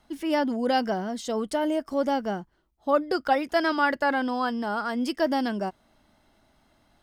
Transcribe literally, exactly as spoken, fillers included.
ಫಿಲದೆಲ್ಫಿಯಾದ್ ಊರಾಗ ಶೌಚಾಲಯಕ್ಕ್ ಹೋದಾಗ ಹೊಡ್ದು ಕಳ್ತನಾ ಮಾಡ್ತಾರನೋ ಅನ್ನ ಅಂಜಿಕದ ನಂಗ.